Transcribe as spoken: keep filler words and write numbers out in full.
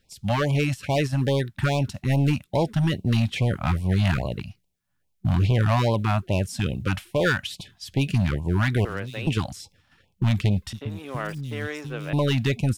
It's Borges, Heisenberg, Kant, and the ultimate nature of reality. We'll hear all about that soon. But first, speaking of rigorous angels, we continue our series of Emily Dickinson